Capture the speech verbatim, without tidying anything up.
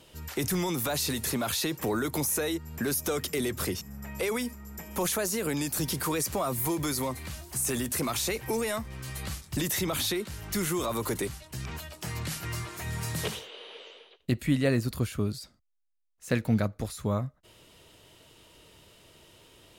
Et tout le monde va chez Litrimarché pour le conseil, le stock et les prix. Et oui, pour choisir une literie qui correspond à vos besoins. C'est Litrimarché ou rien. Litrimarché, toujours à vos côtés. Et puis il y a les autres choses. Celles qu'on garde pour soi.